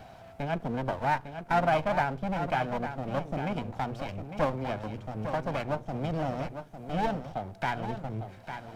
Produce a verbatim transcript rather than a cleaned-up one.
ดังนั้นผมเลยบอกว่าอะไรก็ตามที่เป็นการลงทุนแล้วคุณไม่เห็นความเสี่ยงโจมตีลงทุนก็แสดงว่าคุณไม่รู้เรื่องของการลงทุน